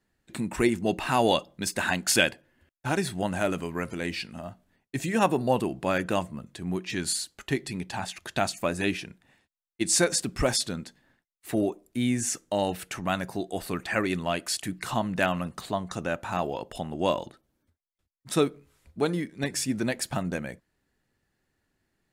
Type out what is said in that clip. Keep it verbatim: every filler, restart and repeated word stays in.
Can crave more power, Mister Hank said. That is one hell of a revelation, huh? If you have a model by a government in which is predicting catastrophization, it sets the precedent for ease of tyrannical authoritarian likes to come down and clunker their power upon the world. So, when you next see the next pandemic,